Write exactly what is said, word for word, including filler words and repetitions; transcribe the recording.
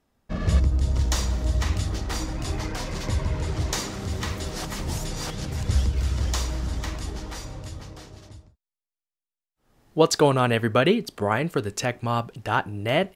What's going on, everybody? It's Brian for the tech mob dot net,